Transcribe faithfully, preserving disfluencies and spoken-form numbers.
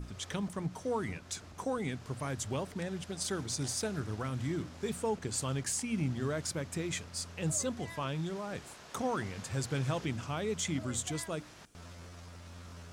come from Corient. Corient provides wealth management services centered around you. They focus on exceeding your expectations and simplifying your life. Corient has been helping high achievers just like